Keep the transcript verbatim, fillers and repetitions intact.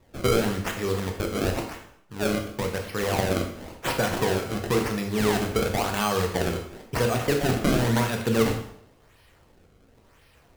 burn during the room for the three-hour special, unfortunately we only put about an hour ago. He said, I think we might have to know.